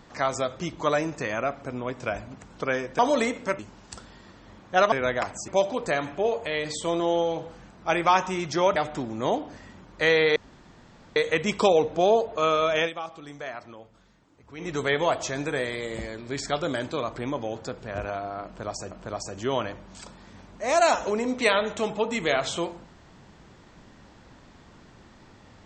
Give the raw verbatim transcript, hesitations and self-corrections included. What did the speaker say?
casa piccola intera per noi tre. tre, tre. Eravamo lì per... Eravamo ragazzi. Poco tempo e sono arrivati i giorni di autunno e, e, e di colpo uh, è arrivato l'inverno. E quindi dovevo accendere il riscaldamento la prima volta per, uh, per, la, per la stagione. Era un impianto un po' diverso